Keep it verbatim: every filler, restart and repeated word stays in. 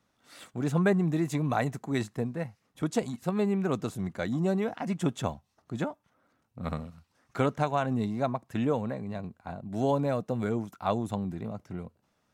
우리 선배님들이 지금 많이 듣고 계실 텐데 좋죠. 선배님들 어떻습니까? 이 년이면 아직 좋죠. 그죠? 어. 그렇다고 하는 얘기가 막 들려오네. 그냥 아, 무언의 어떤 외우, 아우성들이 막 들려오네.